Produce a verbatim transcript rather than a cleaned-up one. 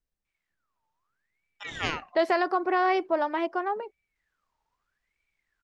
Entonces lo compró ahí por lo más económico.